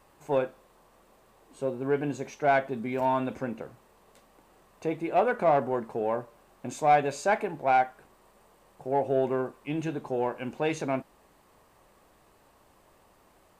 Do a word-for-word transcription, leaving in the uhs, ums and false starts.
foot so that the ribbon is extracted beyond the printer. Take the other cardboard core and slide the second black core holder into the core and place it on